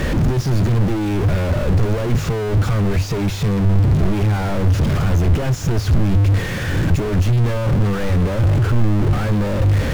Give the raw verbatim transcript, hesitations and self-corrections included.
This is going to be a delightful conversation. We have as a guest this week Georgina Miranda, who I met